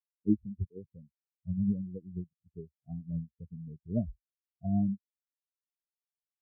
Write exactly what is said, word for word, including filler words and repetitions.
async is awesome. And then we ended up with a um, second later on. Um,